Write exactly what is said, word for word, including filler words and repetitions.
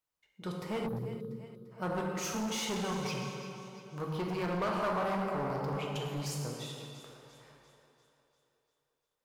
Do tego, aby czuć się dobrze, bo kiedy ja macham ręką na tą rzeczywistość,